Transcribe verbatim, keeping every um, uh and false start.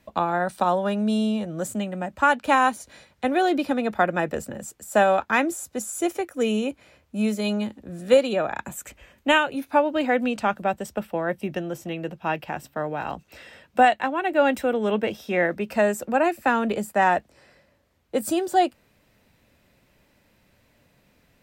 are following me and listening to my podcast and really becoming a part of my business. So I'm specifically using VideoAsk. Now, you've probably heard me talk about this before if you've been listening to the podcast for a while, but I want to go into it a little bit here because what I've found is that it seems like